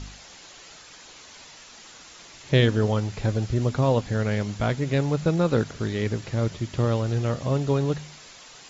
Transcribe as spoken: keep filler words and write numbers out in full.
Hey everyone, Kevin P. McAuliffe here, and I am back again with another Creative Cow tutorial, and in our ongoing look